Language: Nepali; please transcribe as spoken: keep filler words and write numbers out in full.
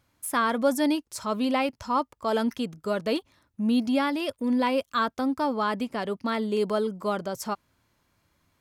सार्वजनिक छविलाई थप कलङ्कित गर्दै मिडियाले उनलाई आतङ्कवादीका रूपमा लेबल गर्दछ।